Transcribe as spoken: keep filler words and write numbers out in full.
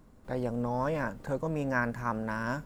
แต่อย่างน้อยอ่ะเธอก็มีงานทำนะ